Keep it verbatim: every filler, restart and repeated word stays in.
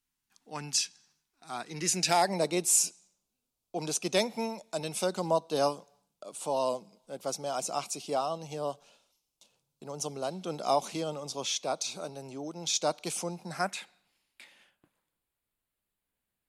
Und äh, in diesen Tagen, da geht es um das Gedenken an den Völkermord, der vor etwas mehr als achtzig Jahren hier in unserem Land und auch hier in unserer Stadt an den Juden stattgefunden hat.